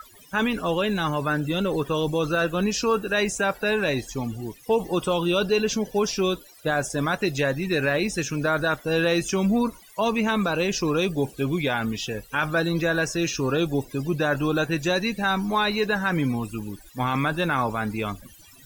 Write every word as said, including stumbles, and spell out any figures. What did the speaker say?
همین آقای نهاوندیان اتاق بازرگانی شد رئیس دفتر رئیس جمهور. خب اتاقی‌ها دلشون خوش شد که از سمت جدید رئیسشون در دفتر رئیس جمهور آبی هم برای شورای گفتگو گرم میشه. اولین جلسه شورای گفتگو در دولت جدید هم مؤید همین موضوع بود. محمد نهاوندیان.